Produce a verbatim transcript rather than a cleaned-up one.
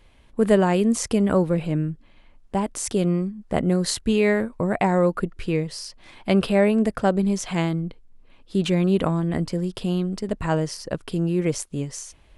with a lion's skin over him, that skin that no spear or arrow could pierce, and carrying the club in his hand, he journeyed on until he came to the palace of King Eurystheus.